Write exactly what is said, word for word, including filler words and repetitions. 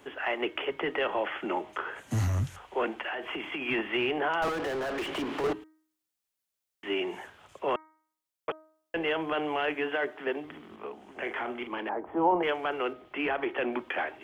Das ist eine Kette der Hoffnung. Mhm. Und als ich sie gesehen habe, dann habe ich die bunt gesehen. Und dann irgendwann mal gesagt, wenn, dann kam die meine Aktion irgendwann und die habe ich dann Mut getan.